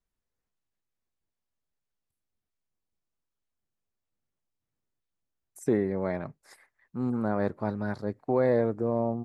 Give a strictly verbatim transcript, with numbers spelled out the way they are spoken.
Sí, bueno. Mm, a ver, ¿cuál más recuerdo?